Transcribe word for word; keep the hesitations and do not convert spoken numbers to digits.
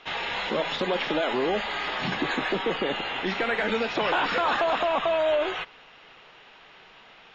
Well, so much for that rule. He's going to go to the toilet.